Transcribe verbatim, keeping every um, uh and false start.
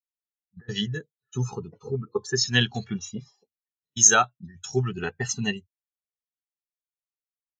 David souffre de troubles obsessionnels compulsifs, Lisa du trouble de la personnalité.